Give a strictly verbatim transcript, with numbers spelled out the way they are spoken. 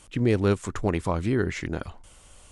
You may live for twenty-five years, you know.